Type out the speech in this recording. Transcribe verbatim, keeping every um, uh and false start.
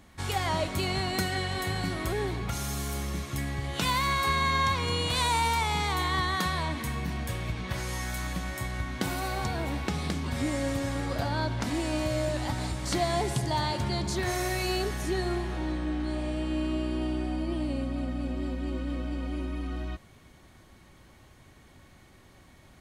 Dream to